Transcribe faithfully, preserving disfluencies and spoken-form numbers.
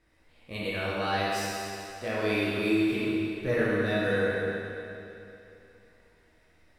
in, in our lives. That way we can better remember